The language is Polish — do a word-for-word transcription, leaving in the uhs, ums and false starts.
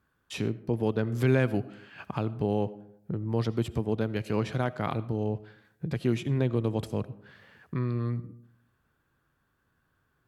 powodem wylewu, albo może być powodem jakiegoś raka, albo jakiegoś innego nowotworu.